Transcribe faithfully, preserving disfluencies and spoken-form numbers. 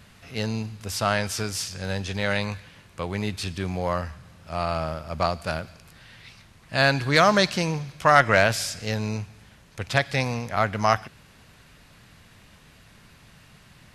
in the sciences and engineering, but we need to do more uh, about that. And we are making progress in protecting our democracy.